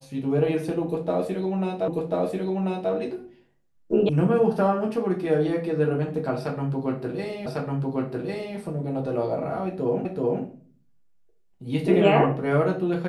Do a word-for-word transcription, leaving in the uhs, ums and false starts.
si tuviera que irse a un costado, si era como una, tab- costado, si era como una tablita. Y no me gustaba mucho porque había que de repente calzarle un poco el teléfono, calzarle un poco el teléfono, que no te lo agarraba y todo, y todo. Y este que me ¿Ya? compré ahora, tú dejas